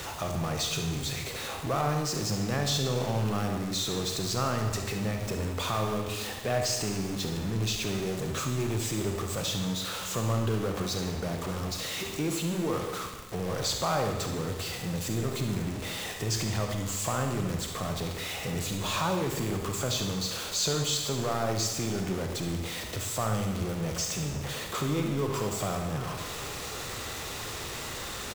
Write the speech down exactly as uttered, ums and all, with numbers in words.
of Maestro Music. Rise is a national online resource designed to connect and empower backstage and administrative and creative theater professionals from underrepresented backgrounds. If you work or aspire to work in the theater community, this can help you find your next project. And if you hire theater professionals, search the Rise Theater Directory to find your next team. Create your profile now.